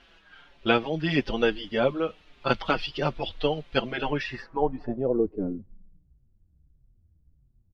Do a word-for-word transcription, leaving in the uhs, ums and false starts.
La Vendée étant navigable, un trafic important permet l'enrichissement du seigneur local.